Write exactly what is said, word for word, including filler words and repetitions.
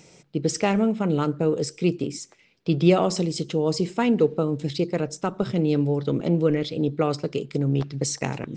Die beskerming van landbou is krities. Die D A sal die situasie fyn dophou en verseker dat stappe geneem word om inwoners en die plaaslike ekonomie te beskerm.